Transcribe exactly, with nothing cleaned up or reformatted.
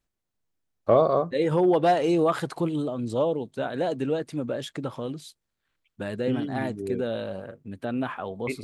اه اه. تلاقيه هو بقى ايه واخد كل الانظار وبتاع. لا دلوقتي ما بقاش كده خالص، بقى دايما قاعد في كده متنح او باصص